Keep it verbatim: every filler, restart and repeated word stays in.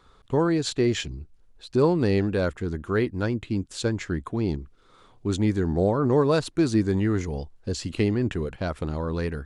Victoria Station, still named after the great nineteenth century queen, was neither more nor less busy than usual as he came into it half an hour later.